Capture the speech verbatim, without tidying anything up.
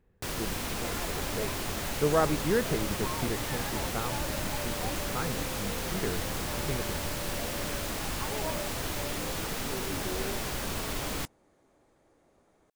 So Robbie's irritated because Peter can't be found to complete his assignment, and Peter, I think it's